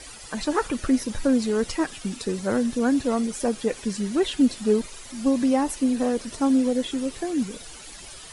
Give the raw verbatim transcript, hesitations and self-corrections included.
I shall have to presuppose your attachment to her, and to enter on the subject as you wish me to do, will be asking her to tell me whether she returns it.